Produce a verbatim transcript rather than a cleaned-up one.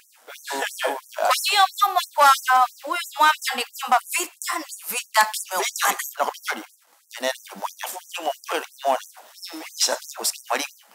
Kwa hiyo mama kwa huyu mama ni kwamba vita ni vita kimeupana. Tunakupa taarifa. Tena tumwacha futi mkweli mmoja. Tumesha kusikia mwalimu.